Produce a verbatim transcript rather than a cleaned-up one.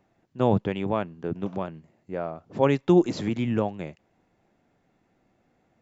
No, twenty one the noob one. Yeah, forty two is really long eh.